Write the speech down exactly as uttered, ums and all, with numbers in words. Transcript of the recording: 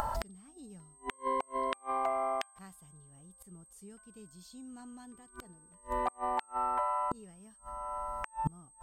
くないよ。母さんにはいつも強気で自信満々だったのに。いいわよ。もう